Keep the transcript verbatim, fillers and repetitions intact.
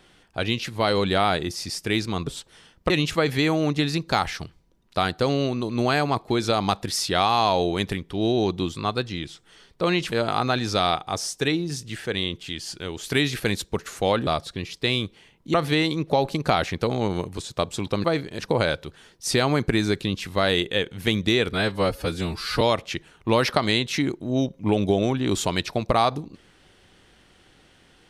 a gente vai olhar esses três mandatos e a gente vai ver onde eles encaixam. Tá? Então, não é uma coisa matricial, entra em todos, nada disso. Então, a gente vai analisar as três diferentes, os três diferentes portfólios dados que a gente tem e para ver em qual que encaixa. Então, você está absolutamente correto. Se é uma empresa que a gente vai é, vender, né, vai fazer um short, logicamente, o long only, o somente comprado,